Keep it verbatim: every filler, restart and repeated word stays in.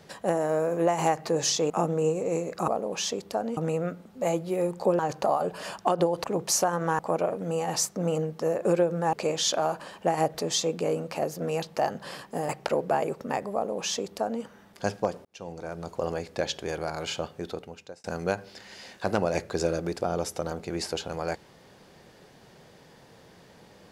lehetőség, ami a valósítani, ami egy által adott klub számára, akkor mi ezt mind örömmel és a lehetőségeinkhez mérten megpróbáljuk megvalósítani. Hát vagy Csongrádnak valamelyik testvérvárosa jutott most eszembe. Hát nem a legközelebbit választanám ki biztos, hanem a leg